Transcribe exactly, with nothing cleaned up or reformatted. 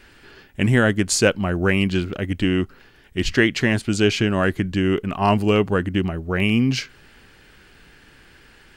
And here I could set my ranges. I could do a straight transposition, or I could do an envelope where I could do my range.